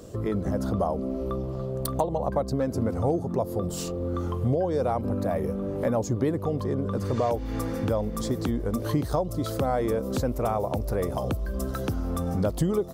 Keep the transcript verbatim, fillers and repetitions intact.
in het gebouw. Allemaal appartementen met hoge plafonds, mooie raampartijen. En als u binnenkomt in het gebouw, dan ziet u een gigantisch fraaie centrale entreehal. Natuurlijk